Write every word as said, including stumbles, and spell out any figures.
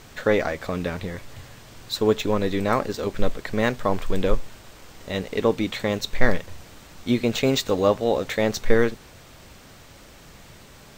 tray icon down here. So what you want to do now is open up a command prompt window, and it'll be transparent. You can change the level of transparent